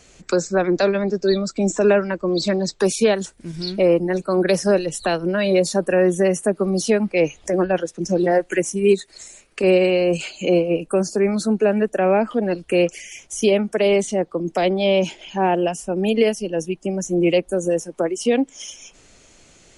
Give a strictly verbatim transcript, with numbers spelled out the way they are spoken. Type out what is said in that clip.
pues lamentablemente tuvimos que instalar una comisión especial uh-huh. eh, en el Congreso del Estado, ¿no? Y es a través de esta comisión que tengo la responsabilidad de presidir que eh, construimos un plan de trabajo en el que siempre se acompañe a las familias y a las víctimas indirectas de desaparición